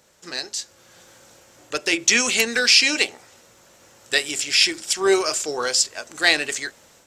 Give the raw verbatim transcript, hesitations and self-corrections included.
but they do hinder shooting. That if you shoot through a forest, granted, if you're